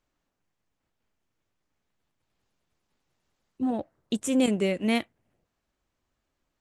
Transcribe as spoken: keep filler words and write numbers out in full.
もう一年でね。